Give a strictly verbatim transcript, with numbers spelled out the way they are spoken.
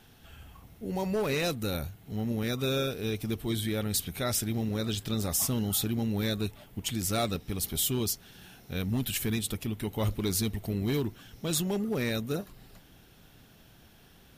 Uma moeda, uma moeda é, que depois vieram explicar, seria uma moeda de transação, não seria uma moeda utilizada pelas pessoas, é, muito diferente daquilo que ocorre, por exemplo, com o euro, mas uma moeda